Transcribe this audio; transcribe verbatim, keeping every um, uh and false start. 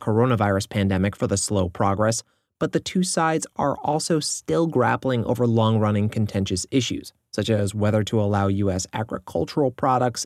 coronavirus pandemic for the slow progress, but the two sides are also still grappling over long-running contentious issues, such as whether to allow U S agricultural products